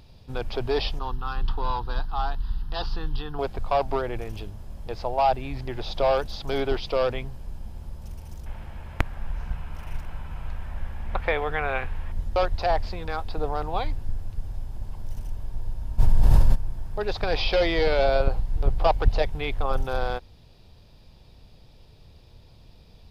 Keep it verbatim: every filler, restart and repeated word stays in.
The traditional nine twelve S engine with the carbureted engine. It's a lot easier to start, smoother starting. Okay, we're gonna start taxiing out to the runway. We're just gonna show you uh, the proper technique on uh,